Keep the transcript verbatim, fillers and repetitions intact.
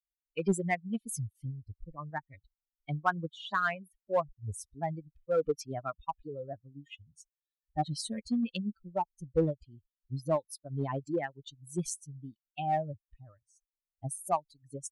It is a magnificent thing to put on record, and one which shines forth in the splendid probity of our popular revolutions, that a certain incorruptibility results from the idea which exists in the air of Paris, as salt exists